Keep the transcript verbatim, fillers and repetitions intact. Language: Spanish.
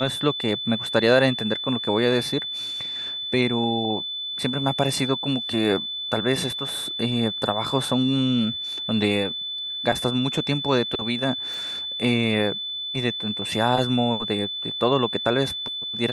No es lo que me gustaría dar a entender con lo que voy a decir, pero siempre me ha parecido como que tal vez estos eh, trabajos son donde gastas mucho tiempo de tu vida eh, y de tu entusiasmo, de, de todo lo que tal vez pudieras